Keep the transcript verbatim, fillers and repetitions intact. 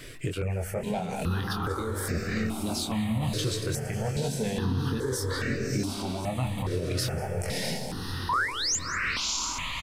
y reconocer la, la experiencia. Ya son muchos testimonios de mujeres incomodadas por la visa.